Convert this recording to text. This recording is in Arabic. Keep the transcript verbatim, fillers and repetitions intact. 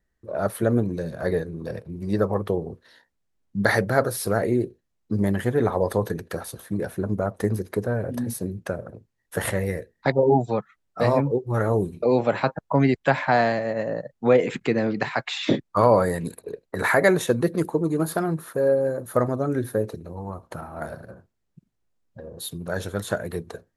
افلام ال- ال- الجديده برضو بحبها، بس بقى ايه، من غير العبطات اللي بتحصل في افلام بقى بتنزل كده مم. تحس ان انت في خيال. حاجة اوفر، اه فاهم. اوفر اوي. اوفر، حتى الكوميدي بتاعها واقف كده ما بيضحكش. اه يعني الحاجه اللي شدتني كوميدي مثلا في في رمضان اللي فات اللي هو بتاع آه، اسمه ده اشغال شقه جدا.